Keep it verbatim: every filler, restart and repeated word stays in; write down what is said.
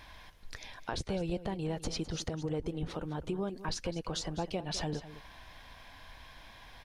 Aste horietan idatzi zituzten buletin informatiboen azkeneko zenbakian azaldu.